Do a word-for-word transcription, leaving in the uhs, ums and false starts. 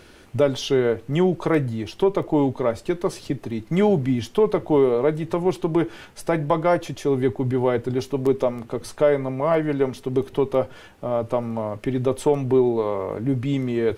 Дальше, не укради. Что такое украсть? Это схитрить. Не убей. Что такое? Ради того, чтобы стать богаче, человек убивает. Или чтобы, там, как с Каином и Авелем, чтобы кто-то там перед отцом был любимее.